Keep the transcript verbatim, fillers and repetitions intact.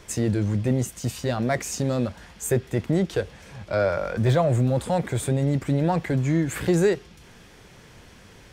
Essayer de vous démystifier un maximum cette technique, euh, déjà en vous montrant que ce n'est ni plus ni moins que du frisé.